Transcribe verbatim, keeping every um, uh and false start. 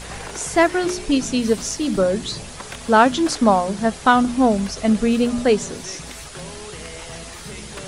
Several species of seabirds, large and small, have found homes and breeding places.